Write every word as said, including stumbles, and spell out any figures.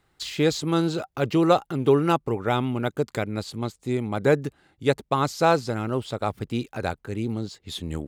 شے ہَس منٛز اجوالا اندولنا پروگرام منعقد کرنس منٛز تہِ مدد، یتھ پانژھ ساس زنانو ثقافتی اداکٲری منٛز حصہٕ نیوٗو۔